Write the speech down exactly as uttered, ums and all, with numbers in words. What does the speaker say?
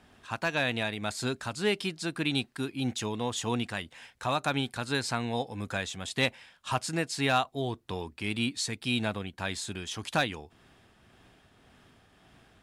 幡ヶ谷にあります和江キッズクリニック院長の小児科医川上和江さんをお迎えしまして、発熱や嘔吐、下痢、咳などに対する初期対応、